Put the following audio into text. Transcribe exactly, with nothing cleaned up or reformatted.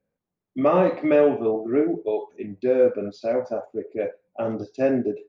Mike Melville grew up in Durban, South Africa and attended